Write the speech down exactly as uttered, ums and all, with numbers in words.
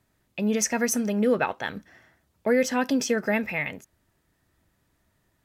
and you discover something new about them. Or you're talking to your grandparents,